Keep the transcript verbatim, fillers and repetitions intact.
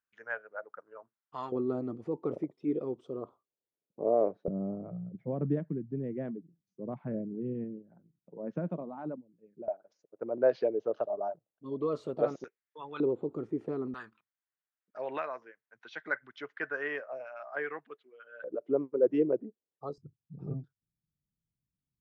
دماغي بقى له كام يوم. آه والله أنا بافكّر فيه كتير أوي بصراحة. آه، فالحوار بياكل الدنيا جامد الصراحة يعني إيه، يعني هو هيسيطر على العالم والّا إيه؟ لأ، بس ما أتمناش يعني يسيطر على العالم. موضوع السيطرة على بس هو اللي بافكّر فيه فعلًا دايمًا. آه والله العظيم، أنت شكلك بتشوف كده إيه آآ I Robot والأفلام القديمة دي. حصل، حصل.